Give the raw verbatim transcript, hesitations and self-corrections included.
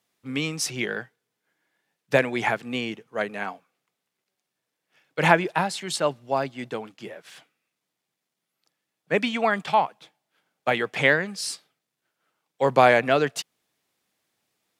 means here than we have need right now. But have you asked yourself why you don't give? Maybe you weren't taught by your parents or by another teacher